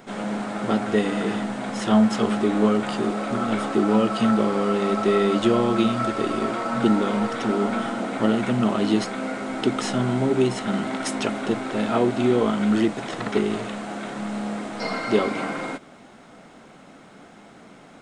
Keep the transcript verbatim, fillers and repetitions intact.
but the sounds of the work of the working or the jogging they belong to, well, I don't know, I just took some movies and extracted the audio and ripped the, the audio.